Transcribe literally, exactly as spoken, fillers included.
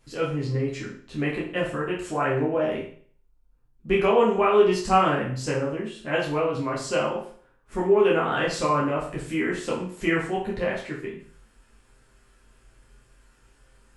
of his nature to make an effort at flying away. "Begone while it is time," said others, as well as myself, for more than I saw enough to fear some fearful catastrophe.